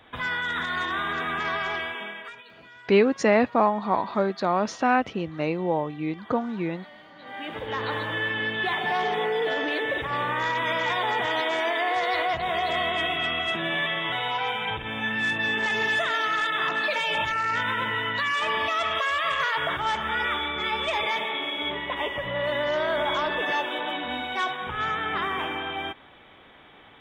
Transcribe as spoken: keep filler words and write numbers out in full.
表姐放學去咗沙田美和苑公園。